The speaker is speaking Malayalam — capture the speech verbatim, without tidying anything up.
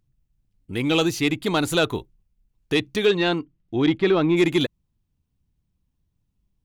നിങ്ങൾ അത് ശരിക്കും മനസ്സിലാക്കൂ. തെറ്റുകൾ ഞാൻ ഒരിക്കലും അംഗീകരിക്കില്ല.